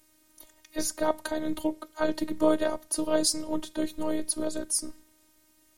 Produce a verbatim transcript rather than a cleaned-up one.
Es gab keinen Druck, alte Gebäude abzureißen und durch neue zu ersetzen.